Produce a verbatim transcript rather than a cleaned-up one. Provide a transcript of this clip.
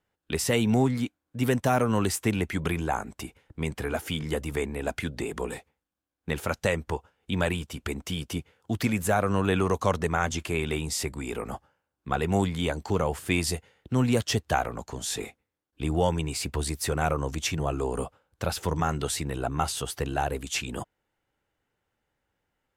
Le sei mogli diventarono le stelle più brillanti, mentre la figlia divenne la più debole. Nel frattempo, i mariti, pentiti, utilizzarono le loro corde magiche e le inseguirono, ma le mogli, ancora offese, non li accettarono con sé. Gli uomini si posizionarono vicino a loro, trasformandosi nell'ammasso stellare vicino.